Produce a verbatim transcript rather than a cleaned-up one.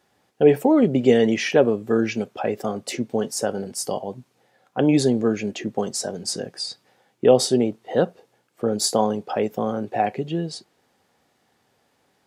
Now before we begin, you should have a version of Python two point seven installed. I'm using version two point seven six. You also need pip for installing Python packages.